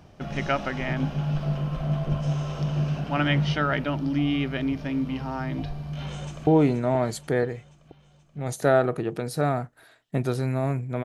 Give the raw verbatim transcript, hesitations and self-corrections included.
to pick up again. Want to make sure I don't leave anything behind. Uy, no, espere. No está lo que yo pensaba. Entonces no, no